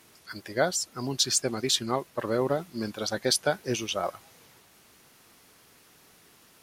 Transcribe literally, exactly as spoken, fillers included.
Antigàs amb un sistema addicional per beure mentre aquesta és usada.